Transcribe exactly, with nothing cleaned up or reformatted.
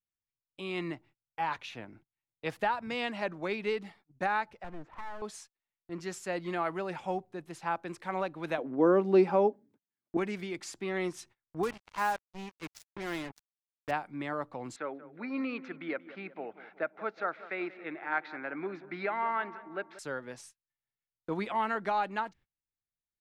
in action. If that man had waited back at his house and just said, you know, I really hope that this happens, kind of like with that worldly hope, would he experience, would have he experienced that miracle? And so we need to be a people that puts our faith in action, that it moves beyond lip service, that we honor God not